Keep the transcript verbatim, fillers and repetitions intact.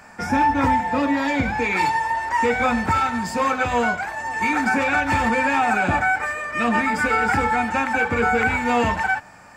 Santa Victoria Este, que con tan solo quince años de edad nos dice que su cantante preferido